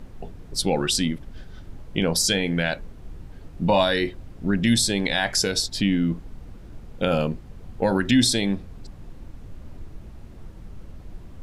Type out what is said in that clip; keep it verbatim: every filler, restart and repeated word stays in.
it's well received, you know, saying that by reducing access to, um, or reducing